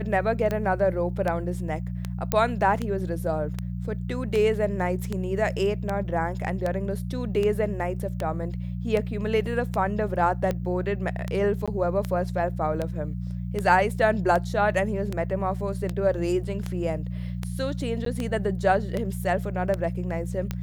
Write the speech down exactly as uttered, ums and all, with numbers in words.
would never get another rope around his neck. Upon that he was resolved. For two days and nights he neither ate nor drank, and during those two days and nights of torment he accumulated a fund of wrath that boded ill for whoever first fell foul of him. His eyes turned bloodshot, and he was metamorphosed into a raging fiend. So changed was he that the judge himself would not have recognized him.